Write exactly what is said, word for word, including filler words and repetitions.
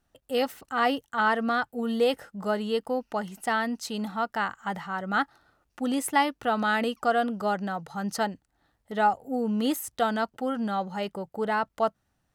एफआइआरमा उल्लेख गरिएको पहिचान चिह्नका आधारमा पुलिसलाई प्रमाणीकरण गर्न भन्छन् र ऊ मिस टनकपुर नभएको कुरा पत्ता